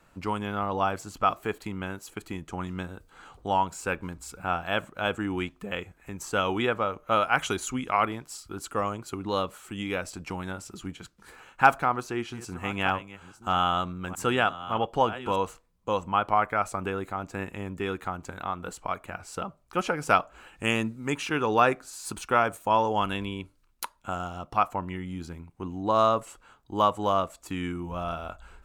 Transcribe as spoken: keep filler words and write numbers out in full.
join in our lives. It's about fifteen minutes, fifteen to twenty minute long segments uh, every, every weekday. And so we have a, a actually a sweet audience that's growing. So we'd love for you guys to join us as we just have conversations and hang out. Um, and so, yeah, I will plug both, both my podcast on daily content and daily content on this podcast. So go check us out and make sure to like, subscribe, follow on any uh, platform you're using. Would love, love, love to, uh,